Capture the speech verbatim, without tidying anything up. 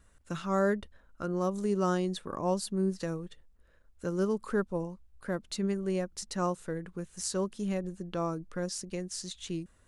The hard, unlovely lines were all smoothed out. The little cripple crept timidly up to Telford with the silky head of the dog pressed against his cheek.